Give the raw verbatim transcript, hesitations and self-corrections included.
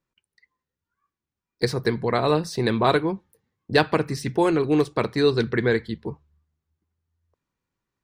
Esa temporada, sin embargo, ya participó en algunos partidos del primer equipo.